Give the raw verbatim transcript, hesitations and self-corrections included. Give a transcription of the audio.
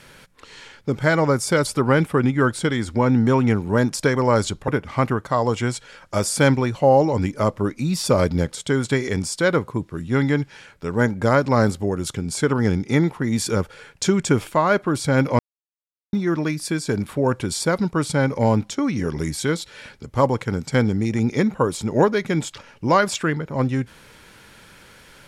The panel that sets the rent for New York City's one million rent-stabilized apartment at Hunter College's Assembly Hall on the Upper East Side next Tuesday instead of Cooper Union. The Rent Guidelines Board is considering an increase of two to five percent on one-year leases and four to seven percent on two-year leases. The public can attend the meeting in person or they can live stream it on YouTube.